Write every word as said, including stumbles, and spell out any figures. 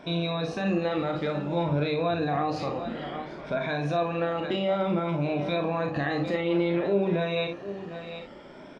وسلم في الظهر والعصر، فحذرنا قيامه في الركعتين الأوليين